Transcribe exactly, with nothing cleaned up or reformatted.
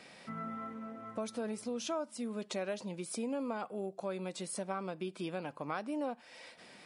Poštovani slušaoci, u večerašnjim visinama u kojima će sa vama biti Ivana Komadina,